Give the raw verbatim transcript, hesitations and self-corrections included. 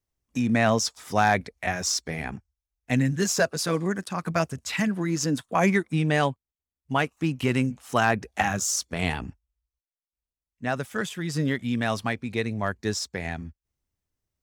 emails flagged as spam. And in this episode, we're going to talk about the ten reasons why your email might be getting flagged as spam. Now, the first reason your emails might be getting marked as spam